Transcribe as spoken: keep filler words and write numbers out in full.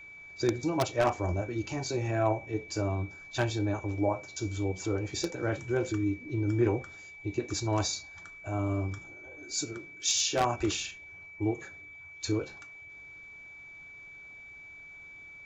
So there's not much alpha on that, but you can see how it um, changes the amount of light that's absorbed through. And if you set that relatively in the middle, you get this nice um, sort of sharpish look to it.